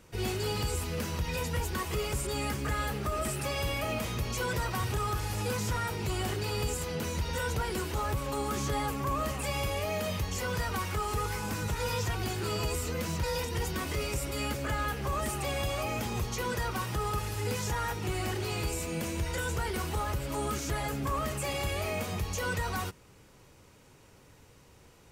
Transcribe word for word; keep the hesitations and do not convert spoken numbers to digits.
Ленись, лишь присмотрись, не пропусти. Чудо вокруг, лишь обернись. Дружба, любовь уже в пути. Чудо вокруг, лишь оглянись. Лишь присмотрись, не пропусти. Чудо вокруг, лишь обернись. Дружба, любовь уже в пути. Чудо вокруг.